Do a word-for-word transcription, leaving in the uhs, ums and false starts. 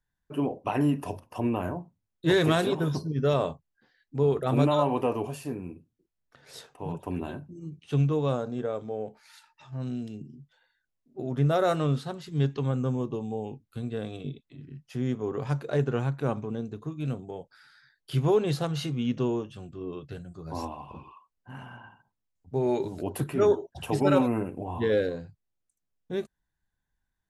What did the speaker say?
좀 많이 덥, 덥나요? 예, 많이 덥겠죠? 덥습니다. 뭐 라마단 동남아보다도 훨씬 어, 더 덥나요? 그 정도가 아니라 뭐 한 우리나라는 삼십 몇 도만 넘어도 뭐 굉장히 주의보를 학 아이들을 학교 안 보내는데 거기는 뭐 기본이 삼십이 도 정도 되는 것 같습니다. 와, 뭐 어떻게 이 사람 적응을, 와, 예.